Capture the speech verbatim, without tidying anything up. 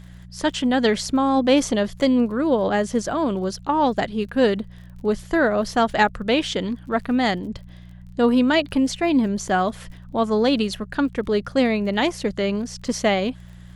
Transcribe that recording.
Such another small basin of thin gruel as his own was all that he could, with thorough self-approbation, recommend, though he might constrain himself, while the ladies were comfortably clearing the nicer things, to say,